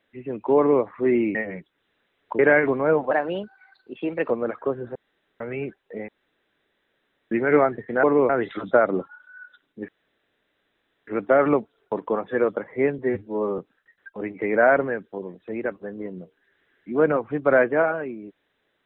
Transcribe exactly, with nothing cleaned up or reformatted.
en Córdoba fui, eh, era algo nuevo para mí, y siempre cuando las cosas son para mí, eh, primero antes que nada, Córdoba, disfrutarlo. Disfrutarlo por conocer a otra gente, por, por integrarme, por seguir aprendiendo. Y bueno, fui para allá y